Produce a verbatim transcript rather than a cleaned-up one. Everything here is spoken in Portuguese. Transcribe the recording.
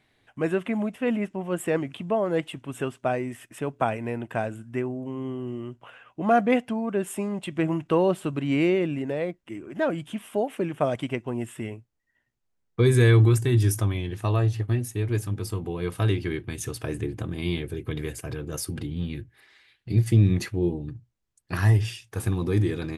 Mas eu fiquei muito feliz por você, amigo. Que bom, né? Tipo, seus pais, seu pai, né, no caso, deu um, uma abertura, assim, te perguntou sobre ele, né? Que- Não, e que fofo ele falar que quer conhecer. Pois é, eu gostei disso também. Ele falou, ah, a gente ia conhecer, vai ser uma pessoa boa. Eu falei que eu ia conhecer os pais dele também, eu falei que o aniversário era da sobrinha. Enfim, tipo, ai, tá sendo uma doideira, né?